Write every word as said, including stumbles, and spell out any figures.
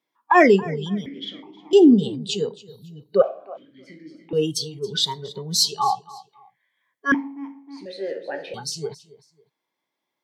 二零五零年的时候，一年就有一吨堆积如山的东西哦。那是不是完全是